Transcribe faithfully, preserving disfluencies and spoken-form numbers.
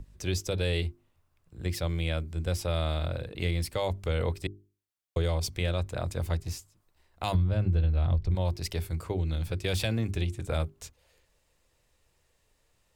utrusta dig liksom med dessa egenskaper, och det och jag har spelat det, att jag faktiskt använder den där automatiska funktionen, för att jag känner inte riktigt att